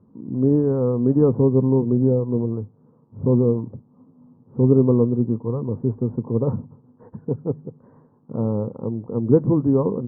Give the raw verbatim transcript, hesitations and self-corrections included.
మీ media సోదరులు media మిమ్మల్ని సోదరు సోదరి మళ్ళందరికీ కూడా మా సిస్టర్స్ కూడా I'm grateful to you all.